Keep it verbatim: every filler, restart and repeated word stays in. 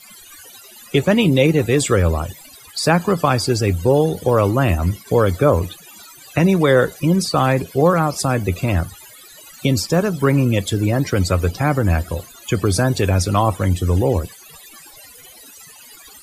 If any native Israelite sacrifices a bull or a lamb or a goat anywhere inside or outside the camp, instead of bringing it to the entrance of the tabernacle to present it as an offering to the Lord,